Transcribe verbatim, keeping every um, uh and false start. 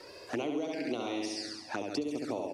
And I recognize how difficult